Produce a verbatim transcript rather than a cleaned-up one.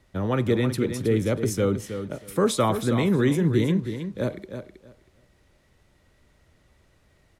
And I want to get into it in today's episode. Uh, first off, the main reason being, uh, uh,